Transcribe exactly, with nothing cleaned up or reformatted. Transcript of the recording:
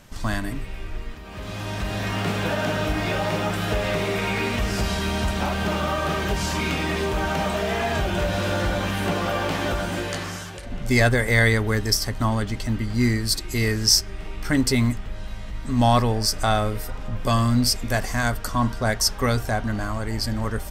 planning. The other area where this technology can be used is printing models of bones that have complex growth abnormalities in order